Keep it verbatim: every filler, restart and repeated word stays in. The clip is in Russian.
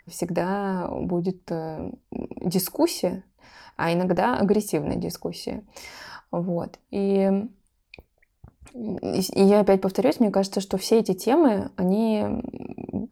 Всегда будет дискуссия, а иногда агрессивная дискуссия. Вот. И, и я опять повторюсь, мне кажется, что все эти темы, они